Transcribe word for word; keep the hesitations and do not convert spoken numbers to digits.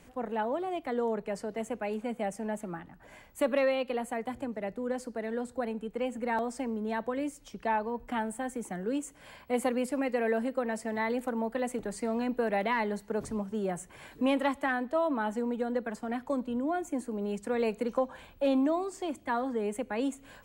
por la ola de calor que azota ese país desde hace una semana. Se prevé que las altas temperaturas superen los cuarenta y tres grados en Minneapolis, Chicago, Kansas y San Luis. El Servicio Meteorológico Nacional informó que la situación empeorará en los próximos días. Mientras tanto, más de un millón de personas continúan sin suministro eléctrico en once estados de ese país,